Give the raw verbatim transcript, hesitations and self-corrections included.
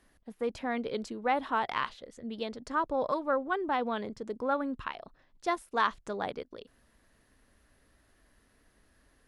as they turned into red-hot ashes and began to topple over one by one into the glowing pile. Jess laughed delightedly.